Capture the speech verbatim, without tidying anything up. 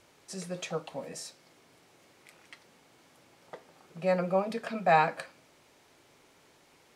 This is the turquoise. Again, I'm going to come back